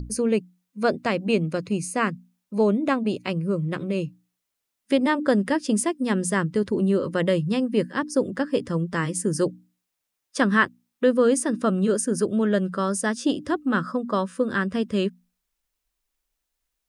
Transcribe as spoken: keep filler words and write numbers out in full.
du lịch, vận tải biển và thủy sản, vốn đang bị ảnh hưởng nặng nề. Việt Nam cần các chính sách nhằm giảm tiêu thụ nhựa và đẩy nhanh việc áp dụng các hệ thống tái sử dụng. Chẳng hạn, đối với sản phẩm nhựa sử dụng một lần có giá trị thấp mà không có phương án thay thế.